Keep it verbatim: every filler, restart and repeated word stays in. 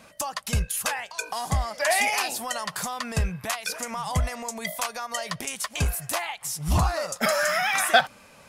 fucking track. Uh-huh. She asked when I'm coming back. Scream my own name when we fuck. I'm like, bitch, it's Dax. What?